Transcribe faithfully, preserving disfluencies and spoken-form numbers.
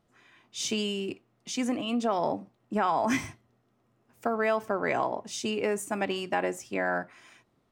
She she's an angel, y'all. For real, for real. She is somebody that is here